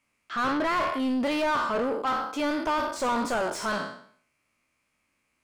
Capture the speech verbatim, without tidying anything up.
हाम्रा इन्द्रियहरू अत्यन्त चञ्चल छन्।